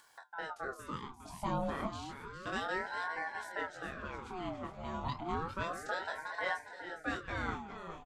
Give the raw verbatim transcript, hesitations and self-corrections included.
so much. Especially